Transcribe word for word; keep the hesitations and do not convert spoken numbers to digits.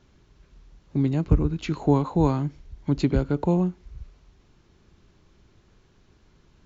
у меня порода чихуахуа у тебя какого